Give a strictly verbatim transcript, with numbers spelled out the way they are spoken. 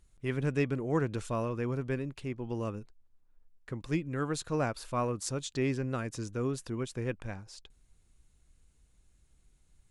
Even had they been ordered to follow, they would have been incapable of it. Complete nervous collapse followed such days and nights as those through which they had passed.